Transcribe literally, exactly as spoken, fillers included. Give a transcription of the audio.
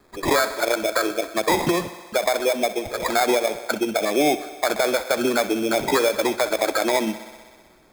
Societat arrendatari dels mateixos, de parlar amb la concessionària del Parc d'Internegur per tal d'establir una combinació de tarifes d'aparcament